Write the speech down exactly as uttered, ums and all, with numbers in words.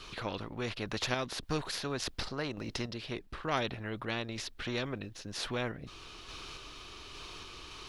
He called her wicked. The child spoke so as plainly to indicate pride in her granny's preeminence in swearing.